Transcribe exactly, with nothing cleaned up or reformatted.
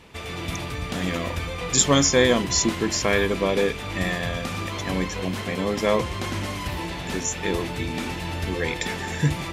And, you know, just want to say I'm super excited about it, and I can't wait till one point oh is out, because it will be great.